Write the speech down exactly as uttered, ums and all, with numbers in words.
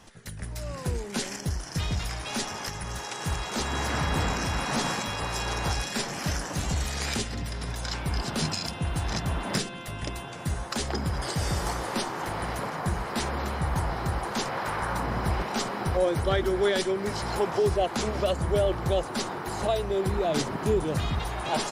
Oh, and by the way, I don't need to compose that move as well because finally I did it.